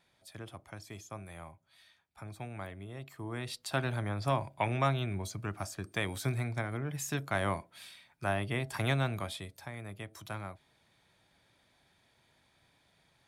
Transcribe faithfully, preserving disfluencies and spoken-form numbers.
제를 접할 수 있었네요. 방송 말미에 교회 시찰을 하면서 엉망인 모습을 봤을 때 무슨 생각을 했을까요? 나에게 당연한 것이 타인에게 부당하고